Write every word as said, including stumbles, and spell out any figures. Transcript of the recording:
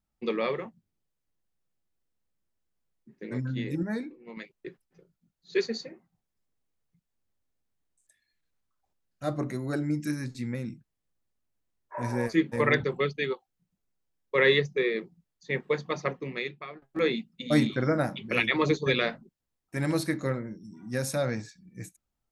Cuando lo abro. Tengo aquí Gmail. Un momentito. Sí, sí, sí. Ah, porque Google Meet es de Gmail. Es de, sí, de correcto, pues digo. Por ahí, este, si me puedes pasar tu mail, Pablo, y, y, Oye, perdona, y planeamos eso de la... Tenemos que, ya sabes, este,